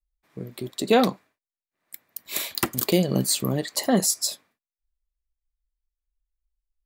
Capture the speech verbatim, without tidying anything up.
we're good to go. Okay, let's write a test.